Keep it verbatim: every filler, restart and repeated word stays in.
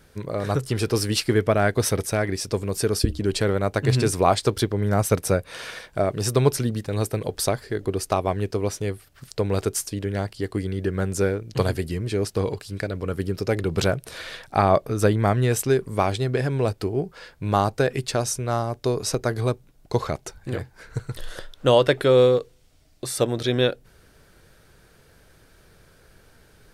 nad tím, že to z výšky vypadá jako srdce a když se to v noci rozsvítí do červena, tak mm-hmm. ještě zvlášť to připomíná srdce. Mně se to moc líbí, tenhle ten obsah, jako dostává mě to vlastně v tom letectví do nějaký jako jiný dimenze, to nevidím, že jo, z toho okýnka, nebo nevidím to tak dobře. A zajímá mě, jestli vážně během letu máte i čas na to se takhle kochat. Jo. No, tak uh, samozřejmě